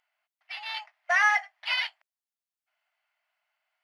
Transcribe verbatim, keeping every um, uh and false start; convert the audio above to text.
Bad.